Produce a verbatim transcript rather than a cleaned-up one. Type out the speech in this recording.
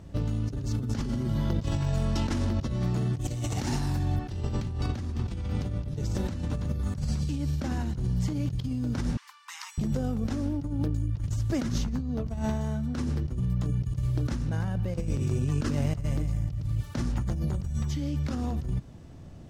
So this one's for you. Listen, if I take you back in the room, spin you around, my baby, take off